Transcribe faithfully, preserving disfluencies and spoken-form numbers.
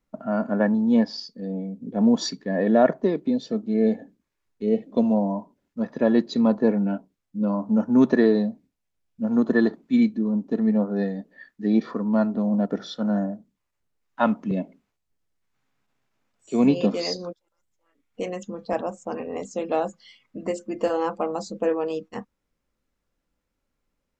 a, a la niñez, eh, la música. El arte pienso que, que es como nuestra leche materna, nos, nos nutre, nos nutre el espíritu en términos de, de ir formando una persona amplia. Qué Sí, bonito. tienes mucha, tienes mucha razón en eso y lo has descrito de una forma súper bonita.